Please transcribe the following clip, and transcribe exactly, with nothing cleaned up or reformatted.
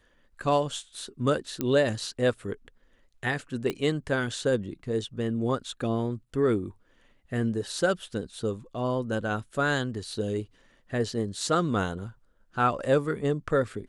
costs much less effort after the entire subject has been once gone through, and the substance of all that I find to say has in some manner, however imperfect,